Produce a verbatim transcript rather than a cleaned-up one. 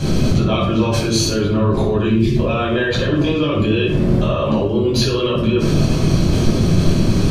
The doctor's office, there's no recording. Uh, nurse, everything's all good. Uh, my wound's healing up good.